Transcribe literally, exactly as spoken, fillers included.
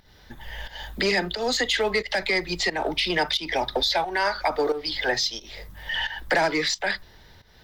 Během toho se člověk také více naučí například o saunách a borových lesích. Právě vztah